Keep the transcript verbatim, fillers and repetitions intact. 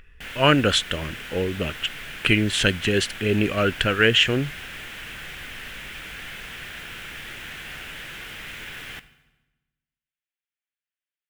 Understand all that. Can you suggest any alteration?